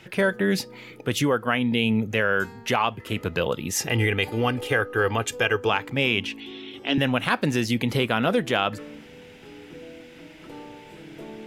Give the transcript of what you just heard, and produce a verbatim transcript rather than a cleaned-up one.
characters, but you are grinding their job capabilities, and you're going to make one character a much better black mage. And then what happens is you can take on other jobs.